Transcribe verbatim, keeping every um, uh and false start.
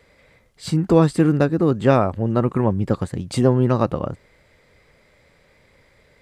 浸透はしてるんだけど、じゃあ、ホンダの車見たかしたら一度も見なかったから。